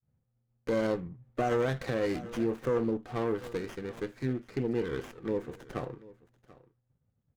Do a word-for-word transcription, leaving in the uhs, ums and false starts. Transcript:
The Barakai geothermal power station is a few kilometers north of the town.